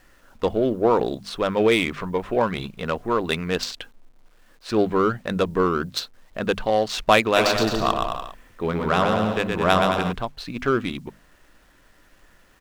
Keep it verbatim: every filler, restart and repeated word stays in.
The whole world swam away from before me in a whirling mist. Silver and the birds and the tall spyglass hilltop, going round and round in the topsy-turvy.